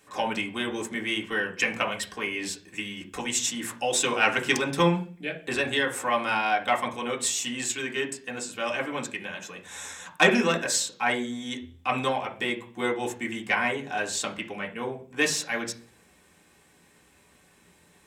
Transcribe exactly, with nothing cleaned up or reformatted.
comedy werewolf movie where Jim Cummings plays the police chief. Also, uh, Ricky Lindholm yep. is in here from uh, Garfunkel and Oates. She's really good in this as well. Everyone's good in it, actually. I really like this. I, I'm not a big werewolf movie guy, as some people might know. This, I would